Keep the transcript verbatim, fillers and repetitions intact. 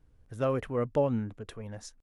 as though it were a bond between us.